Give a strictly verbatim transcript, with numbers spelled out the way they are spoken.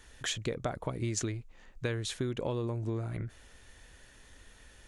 should get back quite easily. There is food all along the line.